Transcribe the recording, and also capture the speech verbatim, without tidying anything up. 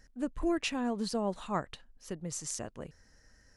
"The poor child is all heart," said Missus Sedley.